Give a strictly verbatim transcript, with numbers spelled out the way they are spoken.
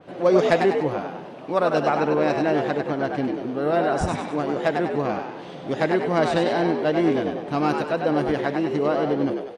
ويحركها. ورد بعض الروايات لا يحركها، لكن الرواية الأصح ويحركها يحركها شيئا قليلا كما تقدم في حديث وائل بن